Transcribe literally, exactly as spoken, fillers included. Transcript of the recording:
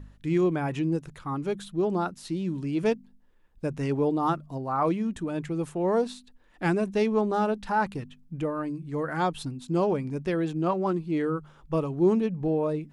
Do you imagine that the convicts will not see you leave it, that they will not allow you to enter the forest, and that they will not attack it during your absence, knowing that there is no one here but a wounded boy